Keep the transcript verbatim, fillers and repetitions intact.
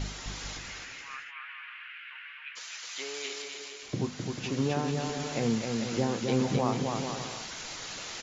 Punya and yang Eng Hua